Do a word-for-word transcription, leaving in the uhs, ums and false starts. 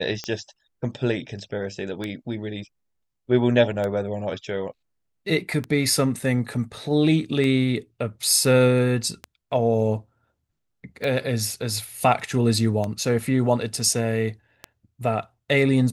is just complete conspiracy that we we really we will never know whether or not it's true. It could be something completely absurd or uh, as as factual as you want. So if you wanted to say that aliens